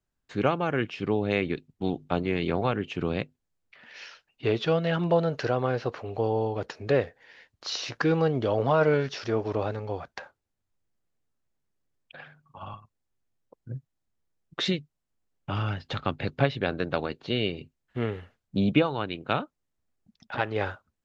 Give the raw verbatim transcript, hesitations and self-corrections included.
드라마를 주로 해? 여- 뭐, 아니면 영화를 주로 해? 예전에 한 번은 드라마에서 본 거 같은데 지금은 영화를 주력으로 하는 것 같아. 아, 그래? 혹시, 아, 잠깐, 백팔십이 안 된다고 했지? 음, 이병헌인가? 아니야.